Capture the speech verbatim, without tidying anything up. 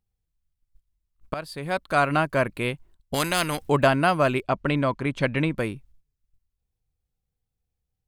ਪਰ ਸਿਹਤ ਕਾਰਣਾਂ ਕਰਕੇ ਉਨ੍ਹਾਂ ਨੂੰ ਉਡਾਣਾਂ ਵਾਲੀ ਆਪਣੀ ਨੌਕਰੀ ਛੱਡਣੀ ਪਈ।